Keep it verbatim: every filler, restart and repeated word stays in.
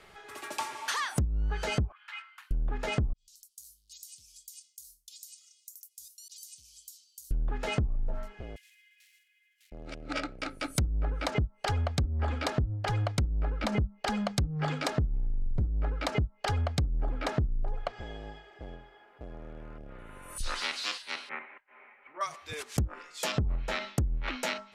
Drop that bitch.